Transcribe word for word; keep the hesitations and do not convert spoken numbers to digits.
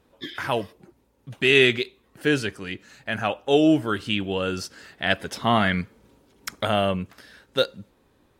how big physically and how over he was at the time. Um, the